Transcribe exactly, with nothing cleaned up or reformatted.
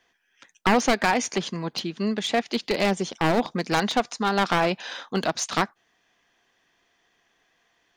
Außer geistlichen Motiven beschäftigte er sich auch mit Landschaftsmalerei und abstrakten